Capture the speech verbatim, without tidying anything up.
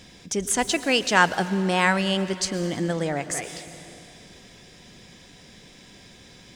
did such a great job of marrying the tune and the lyrics. Right.